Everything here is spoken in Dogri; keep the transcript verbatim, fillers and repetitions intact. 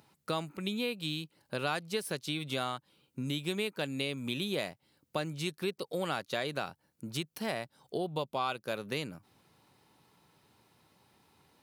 कंपनियें गी राज्य सचिव जां निगमें कन्नै मिलियै पंजीकृत होना चाहिदा जित्थै ओह् बपार करदे न।